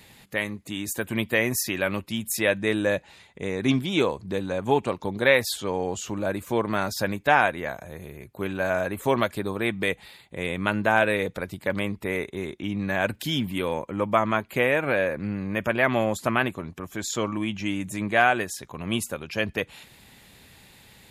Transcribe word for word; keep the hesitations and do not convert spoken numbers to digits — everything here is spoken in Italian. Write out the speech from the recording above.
emittenti statunitensi la notizia del eh, rinvio del voto al Congresso sulla riforma sanitaria, eh, quella riforma che dovrebbe eh, mandare praticamente eh, in archivio l'Obamacare. Mm, ne parliamo stamani con il professor Luigi Zingales, economista, docente